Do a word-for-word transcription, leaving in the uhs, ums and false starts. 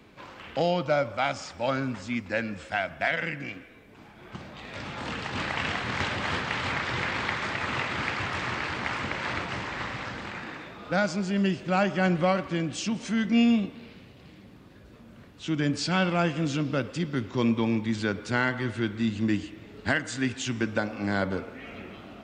Oder was wollen Sie denn verbergen? Lassen Sie mich gleich ein Wort hinzufügen zu den zahlreichen Sympathiebekundungen dieser Tage, für die ich mich herzlich zu bedanken habe.